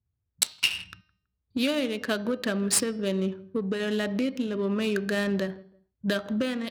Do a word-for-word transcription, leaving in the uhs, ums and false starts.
Yoweri Kaguta Museveni obedo ladit lobo me Uganda dok bene